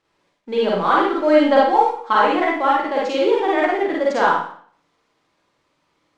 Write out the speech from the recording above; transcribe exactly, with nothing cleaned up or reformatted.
நீங்க மாலுக்கு போயிருந்தப்போ ஹரிஹரன் பாட்டு கச்சேரி அங்க நடந்துட்டு இருந்துச்சா?